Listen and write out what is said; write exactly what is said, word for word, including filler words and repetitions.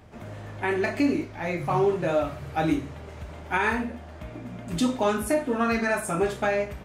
And luckily I found Ali. And जो concept उन्होंने मेरा समझ पाए